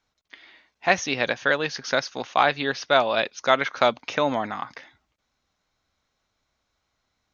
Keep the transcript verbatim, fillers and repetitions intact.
Hesse had a fairly successful five-year spell at Scottish club Kilmarnock.